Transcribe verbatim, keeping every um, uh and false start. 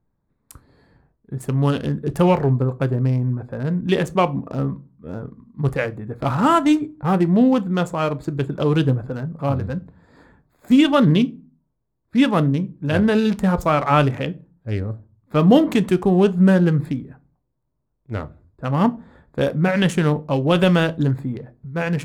يسمونه تورم بالقدمين مثلا لأسباب متعددة. فهذه هذه مو ما صاير بسبة الأوردة مثلا غالبا في ظني في ظني لأن الالتهاب صاير عالي حيل. أيوة. فممكن تكون وذمة لمفية. نعم. تمام. فمعنى شنو أو وذمة لمفية معنى